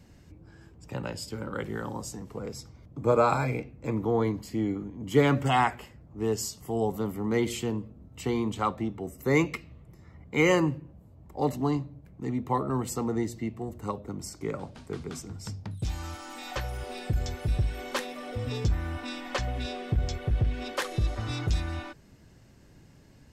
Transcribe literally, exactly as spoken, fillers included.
It's kind of nice doing it right here all in the same place. But I am going to jam pack this full of information, change how people think, and ultimately maybe partner with some of these people to help them scale their business.